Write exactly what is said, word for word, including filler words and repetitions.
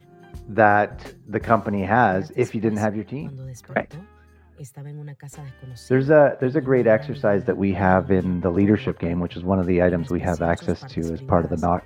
that the company has if you didn't have your team. Right. There's a there's a great exercise that we have in the leadership game, which is one of the items we have access to as part of the